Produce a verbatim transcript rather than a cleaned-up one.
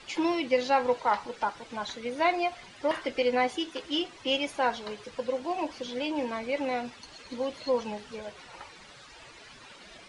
Вручную, держа в руках вот так вот наше вязание, просто переносите и пересаживайте. По-другому, к сожалению, наверное, будет сложно сделать.